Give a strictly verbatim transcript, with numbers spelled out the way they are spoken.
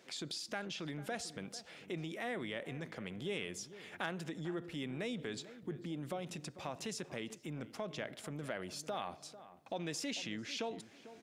substantial investments in the area in the coming years, and that European neighbours would be invited to participate in the project from the very start. On this issue, Scholz